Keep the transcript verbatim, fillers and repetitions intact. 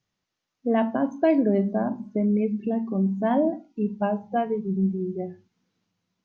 La pasta gruesa se mezcla con sal y pasta de guindilla.